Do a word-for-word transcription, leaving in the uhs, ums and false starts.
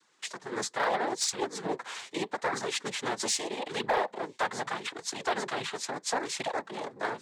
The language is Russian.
что-то настраивает, свет, звук, и потом, значит, начинается серия, либо так заканчивается, и так заканчивается. Вот целый сериал клиент, да.